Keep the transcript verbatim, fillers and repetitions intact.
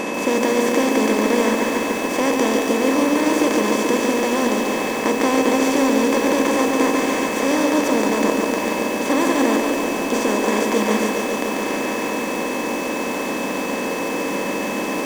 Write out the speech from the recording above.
生徒に仕えているものや、せめてユニフォームの施設の指導品のように赤いブラシを粘土で飾った杖を持つものなど、さまざまな衣装をこなしています。